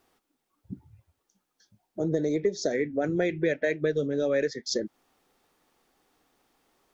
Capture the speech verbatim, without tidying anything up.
On the negative side, one might be attacked by the Omega virus itself.